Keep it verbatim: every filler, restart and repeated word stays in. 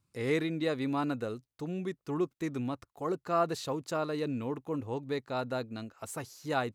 Air India ವಿಮಾನದಲ್ ತುಂಬಿ ತುಳಕ್ತಿದ್ ಮತ್ ಕೊಳ್ಕಾದ ಶೌಚಾಲಯನ್ ನೋಡ್ಕೊಂಡ್ ಹೋಗ್ಬೇಕಾದಾಗ್ ನಂಗ್ ಅಸಹ್ಯ ಆಯ್ತು.